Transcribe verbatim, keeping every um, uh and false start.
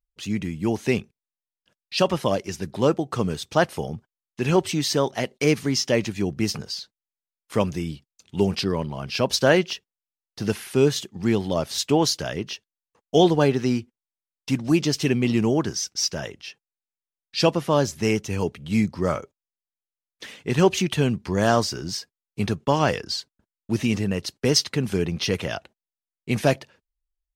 you do your thing. Shopify is the global commerce platform that helps you sell at every stage of your business. From the launch your online shop stage, to the first real-life store stage, all the way to the did we just hit a million orders stage. Shopify's there to help you grow. It helps you turn browsers into buyers with the internet's best converting checkout. In fact,